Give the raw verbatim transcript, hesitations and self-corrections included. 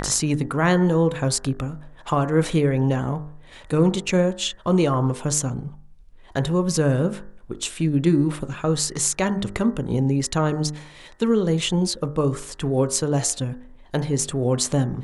to see the grand old housekeeper, harder of hearing now, going to church on the arm of her son, and to observe, which few do, for the house is scant of company in these times, the relations of both towards Sir Leicester and his towards them.